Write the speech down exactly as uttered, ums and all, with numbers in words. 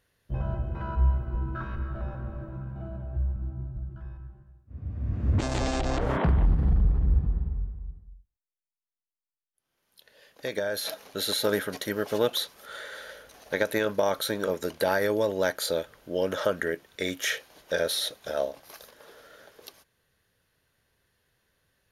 Hey guys, this is Sunny from Team Ripper Lips. I got the unboxing of the Daiwa one hundred H S L.